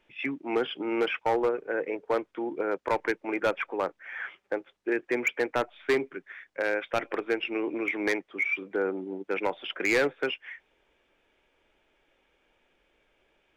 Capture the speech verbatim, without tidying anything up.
mas na escola uh, enquanto uh, própria comunidade escolar. Portanto, uh, temos tentado sempre uh, estar presentes no, nos momentos de, das nossas crianças,